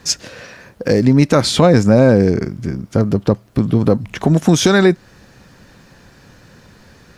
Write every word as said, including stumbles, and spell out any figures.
é, limitações, né, de, de, de, de como funciona ele